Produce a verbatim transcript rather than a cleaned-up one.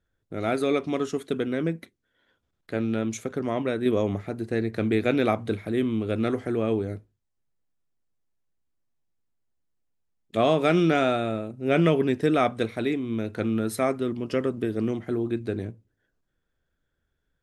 انا عايز اقول لك مره شفت برنامج، كان مش فاكر مع عمرو اديب او مع حد تاني، كان بيغني لعبد الحليم، غنى له حلو قوي يعني. اه غنى، غنى اغنيتين لعبد الحليم، كان سعد المجرد بيغنيهم حلو جدا يعني.